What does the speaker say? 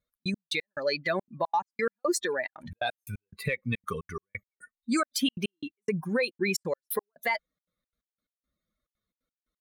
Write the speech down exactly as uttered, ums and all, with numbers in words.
You generally don't boss your host around. That's the technical director. Your T D is a great resource for what that